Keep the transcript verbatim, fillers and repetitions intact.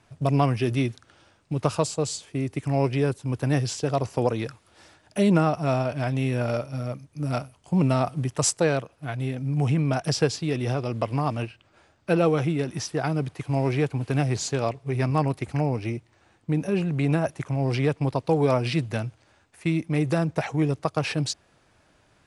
برنامج جديد متخصص في تكنولوجيات متناهية الصغر الثورية، أين يعني قمنا بتسطير يعني مهمة أساسية لهذا البرنامج، ألا وهي الاستعانة بالتكنولوجيات متناهية الصغر وهي النانو تكنولوجي من أجل بناء تكنولوجيات متطورة جدا في ميدان تحويل الطاقة الشمسية.